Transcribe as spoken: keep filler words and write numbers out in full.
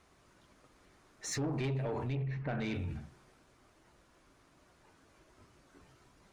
So geht auch nichts daneben.